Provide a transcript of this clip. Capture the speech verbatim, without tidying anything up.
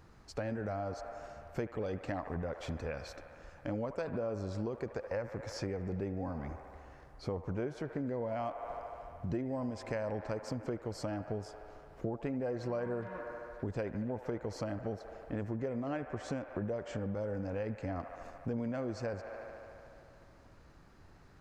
standardized fecal egg count reduction test. And what that does is look at the efficacy of the deworming. So a producer can go out, deworm his cattle, take some fecal samples. fourteen days later, we take more fecal samples, and if we get a ninety percent reduction or better in that egg count, then we know he's had